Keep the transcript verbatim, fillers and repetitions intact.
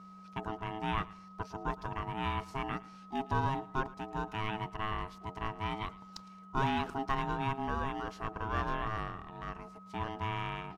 Esto comprendía, por supuesto, una variedad de zonas y todo el pórtico que hay detrás, detrás de ella. La Junta de Gobierno hemos aprobado la, la recepción de,